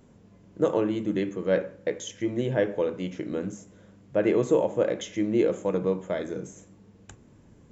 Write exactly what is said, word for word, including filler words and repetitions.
Not only do they provide extremely high quality treatments but they also offer extremely affordable prices